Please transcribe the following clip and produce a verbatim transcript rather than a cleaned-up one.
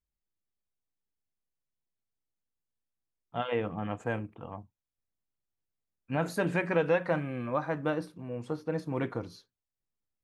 ايوه انا فهمت اه. نفس الفكرة ده كان واحد بقى اسمه مسلسل تاني اسمه ريكرز.